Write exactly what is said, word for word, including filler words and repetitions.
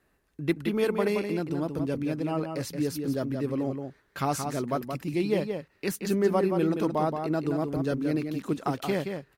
Deputy mayor ਬਣੇ ਇਹਨਾਂ ਦੋਵਾਂ ਪੰਜਾਬੀਆਂ ਦੇ ਨਾਲ ਐਸ ਬੀ ਐਸ ਪੰਜਾਬੀ ਦੇ ਵੱਲੋਂ ਖਾਸ ਗੱਲਬਾਤ ਕੀਤੀ ਗਈ ਹੈ। ਇਸ ਜ਼ਿੰਮੇਵਾਰੀ ਮਿਲਣ ਤੋਂ ਬਾਅਦ ਇਹਨਾਂ ਦੋਵਾਂ ਪੰਜਾਬੀਆਂ ਨੇ ਕੀ ਕੁਝ ਆਖਿਆ